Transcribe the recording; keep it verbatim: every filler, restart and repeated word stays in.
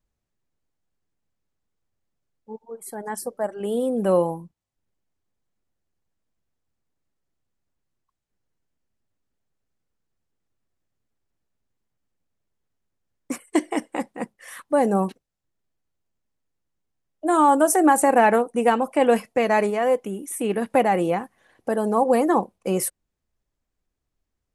Uy, suena súper lindo. Bueno, no, no se me hace raro. Digamos que lo esperaría de ti, sí lo esperaría, pero no, bueno, es